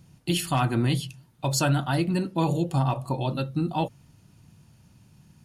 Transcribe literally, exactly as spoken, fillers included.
Ich frage mich, ob seine eigenen Europaabgeordneten auch